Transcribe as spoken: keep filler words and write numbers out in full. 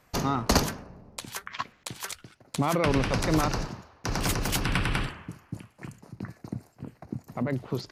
हाँ मार रहा हूँ सबके मार। अबे घुस